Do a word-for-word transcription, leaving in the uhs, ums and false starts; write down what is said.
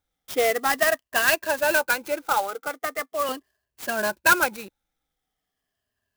Share बाजार कांय खासा लोकांचेर फावोर करता तें पळोवन सणकता म्हाजी.